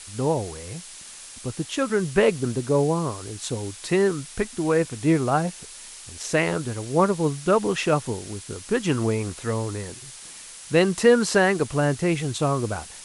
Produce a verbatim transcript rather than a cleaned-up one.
doorway, but the children begged them to go on, and so Tim picked away for dear life, and Sam did a wonderful double shuffle with the pigeon wing thrown in. Then Tim sang a plantation song about